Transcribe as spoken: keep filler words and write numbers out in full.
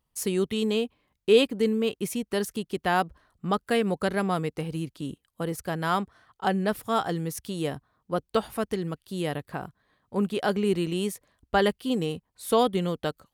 سیوطی نے ایک دن میں اسی طرز کی کتاب مکہ مکرمہ میں تحریر کی اور اس کا نام النفخہ المسکیہ والتحفۃ المکیہ رکھا ان کی اگلی ریلیز پلّککی نے سو دنوں تک